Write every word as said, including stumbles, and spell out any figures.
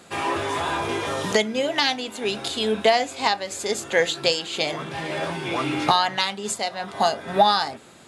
The new ninety-three Q does have a sister station on ninety-seven point one.